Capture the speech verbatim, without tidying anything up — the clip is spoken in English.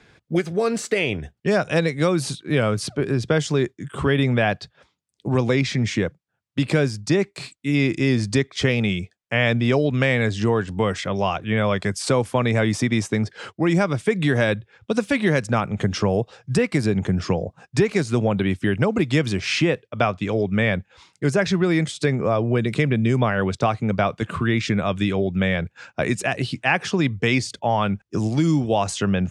with one stain. Yeah, and it goes, you know, especially creating that relationship, because Dick is Dick Cheney and the old man is George Bush a lot. You know, like, it's so funny how you see these things where you have a figurehead, but the figurehead's not in control. Dick is in control. Dick is the one to be feared. Nobody gives a shit about the old man. It was actually really interesting uh, when it came to Neumeier was talking about the creation of the old man. Uh, it's a- he actually based on Lew Wasserman